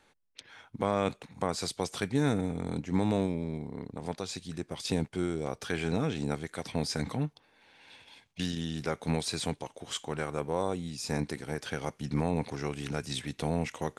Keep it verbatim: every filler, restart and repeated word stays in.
Bah, t- bah, ça se passe très bien. euh, Du moment où l'avantage, c'est qu'il est parti un peu à très jeune âge. Il avait quatre ans, cinq ans. Puis il a commencé son parcours scolaire là-bas. Il s'est intégré très rapidement. Donc aujourd'hui, il a dix-huit ans. Je crois